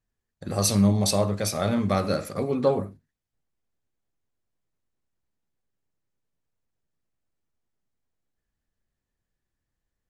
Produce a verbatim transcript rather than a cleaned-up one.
اللي حصل ان هم صعدوا كاس عالم بعد في اول دوره.